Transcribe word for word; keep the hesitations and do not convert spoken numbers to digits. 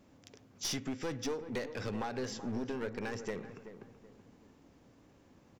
She preferred jokes that her mothers wouldn't recognize them.